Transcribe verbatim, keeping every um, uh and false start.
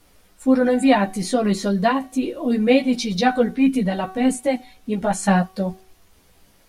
Furono inviati solo i soldati o i medici già colpiti dalla peste in passato.